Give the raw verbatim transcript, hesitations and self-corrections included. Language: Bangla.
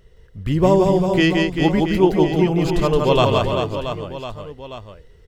বিবাহকে পবিত্র অগ্নি অনুষ্ঠানও বলা হয়।